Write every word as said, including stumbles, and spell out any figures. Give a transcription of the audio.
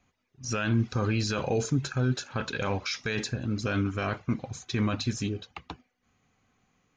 Seinen Pariser Aufenthalt hat er auch später in seinen Werken oft thematisiert.